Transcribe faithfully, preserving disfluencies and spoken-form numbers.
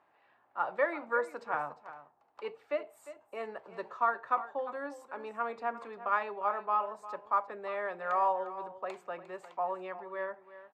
Uh, very uh, versatile. versatile. It fits in the car cup holders. I mean, how many times do we buy water bottles to pop in there and they're all over the place like this, falling everywhere?